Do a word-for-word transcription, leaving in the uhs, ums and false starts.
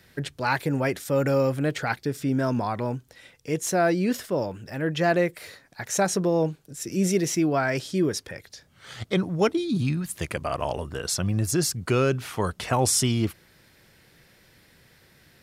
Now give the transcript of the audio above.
black and white photo of an attractive female model. It's uh, youthful, energetic, accessible. It's easy to see why he was picked. And what do you think about all of this? I mean, is this good for Kelsey?